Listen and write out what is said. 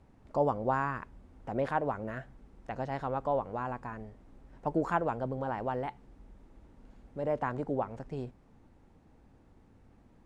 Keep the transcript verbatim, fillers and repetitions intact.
ก็หวังว่าแต่ไม่คาดหวังนะแต่ก็ใช้คำว่าก็หวังว่าละกันเพราะกูคาดหวังกับมึงมาหลายวันแล้วไม่ได้ตามที่กูหวังสักที